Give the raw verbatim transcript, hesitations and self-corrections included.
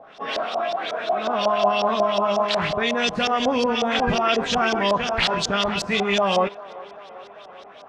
بین تموم پرچم و پرچم سیاه